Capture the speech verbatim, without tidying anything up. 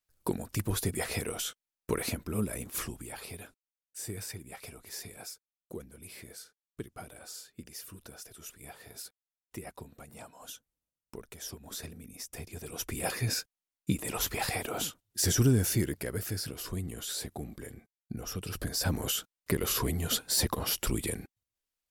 como tipos de viajeros. Por ejemplo, la influviajera. Seas el viajero que seas, cuando eliges, preparas y disfrutas de tus viajes, te acompañamos, porque somos el Ministerio de los Viajes y de los Viajeros. Se suele decir que a veces los sueños se cumplen. Nosotros pensamos que los sueños se construyen.